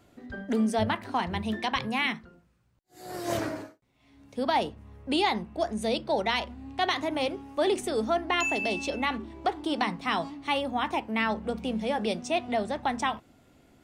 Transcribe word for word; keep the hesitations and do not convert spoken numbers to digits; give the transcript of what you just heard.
Đừng rời mắt khỏi màn hình các bạn nha. Thứ bảy, bí ẩn cuộn giấy cổ đại. Các bạn thân mến, với lịch sử hơn ba phẩy bảy triệu năm, bất kỳ bản thảo hay hóa thạch nào được tìm thấy ở biển chết đều rất quan trọng.